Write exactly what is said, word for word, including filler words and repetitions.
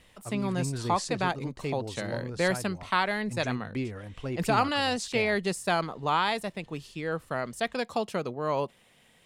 Singleness talked about in culture, there are some patterns that emerge. And, and so I'm going to share just some lies I think we hear from secular culture of the world